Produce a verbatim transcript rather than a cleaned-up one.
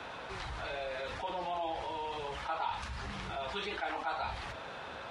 えー、子どもの方、婦人科の方